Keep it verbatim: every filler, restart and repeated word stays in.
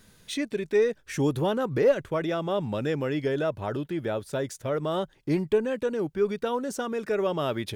નિશ્ચિત રીતે, શોધવાના બે અઠવાડિયામાં મને મળી ગયેલા ભાડુતી વ્યાવસાયિક સ્થળમાં ઇન્ટરનેટ અને ઉપયોગિતાઓને સામેલ કરવામાં આવી છે.